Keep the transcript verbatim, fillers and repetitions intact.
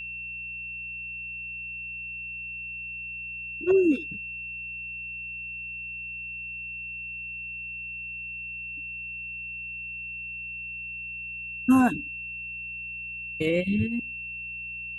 うん。はい。ええ。